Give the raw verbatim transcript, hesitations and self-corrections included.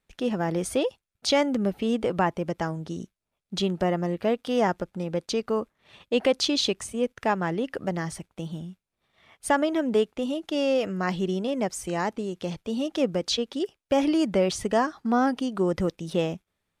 کے حوالے سے چند مفید باتیں بتاؤں گی جن پر عمل کر کے آپ اپنے بچے کو ایک اچھی شخصیت کا مالک بنا سکتے ہیں۔ سامعین، ہم دیکھتے ہیں کہ ماہرین نفسیات یہ کہتے ہیں کہ بچے کی پہلی درسگاہ ماں کی گود ہوتی ہے۔